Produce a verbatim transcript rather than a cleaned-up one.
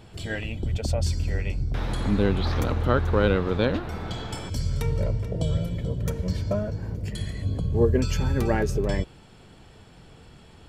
Security, we just saw security. And they're just gonna park right over there. Gotta pull around to a parking spot. Okay. We're gonna try to rise the rank.